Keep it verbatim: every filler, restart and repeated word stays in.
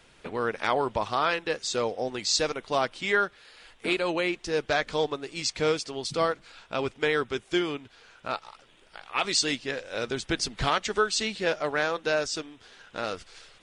And we're an hour behind, so only seven o'clock here. eight oh eight uh, back home on the East Coast, and we'll start uh, with Mayor Bethune. Uh, obviously, uh, there's been some controversy uh, around uh, some uh,